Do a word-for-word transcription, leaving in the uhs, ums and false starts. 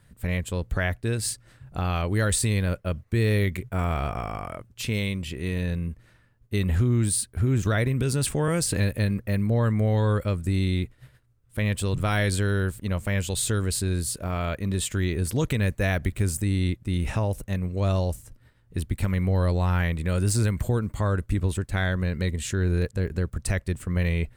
financial practice. Uh, we are seeing a, a big uh, change in in who's who's writing business for us, and, and and more and more of the financial advisor, you know, financial services uh, industry is looking at that because the the health and wealth is becoming more aligned. You know, this is an important part of people's retirement, making sure that they're, they're protected from any